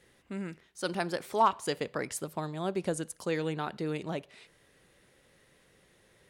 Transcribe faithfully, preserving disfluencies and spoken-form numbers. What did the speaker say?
Mm-hmm. Sometimes it flops if it breaks the formula because it's clearly not doing, like,